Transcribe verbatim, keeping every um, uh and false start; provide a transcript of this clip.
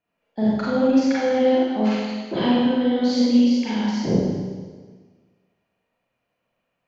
A co-discoverer of hypervelocity stars.